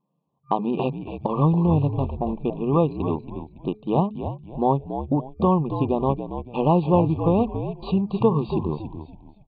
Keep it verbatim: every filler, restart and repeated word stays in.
আমি এক অৰণ্য এলেকাত সংকেত হেৰুৱাইছিলোঁ তেতিয়া মই উত্তৰ মিচিগানত হেৰাই যোৱাৰ বিষয়ে চিন্তিত হৈছিলোঁ।